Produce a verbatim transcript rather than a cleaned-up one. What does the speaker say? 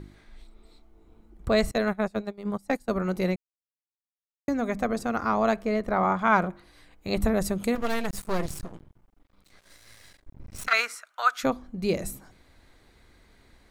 puede ser una relación del mismo sexo, pero no tiene que ser. Diciendo que esta persona ahora quiere trabajar en esta relación, quiere poner el esfuerzo. seis, ocho, diez.